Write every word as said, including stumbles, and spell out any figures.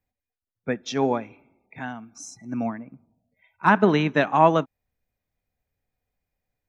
but joy comes in the morning. I believe that all of